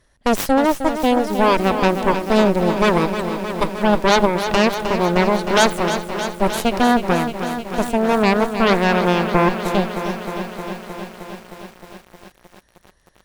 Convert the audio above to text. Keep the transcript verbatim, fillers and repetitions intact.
As soon as the king's word had been proclaimed in the village, the three brothers asked for their mother's blessing, which she gave them, kissing them on the forehead and on both cheeks.